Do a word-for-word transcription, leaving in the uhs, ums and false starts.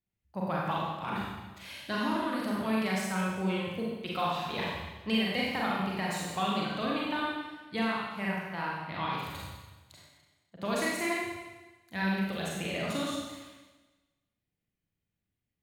koko ajan valppaana. Nämä hormonit on oikeastaan kuin kuppi kahvia. Niiden tehtävä on pitää sinut valmiina toimintaan ja herättää ne aivot. Ja toisekseen, ja nyt tulee se tiedeosuus,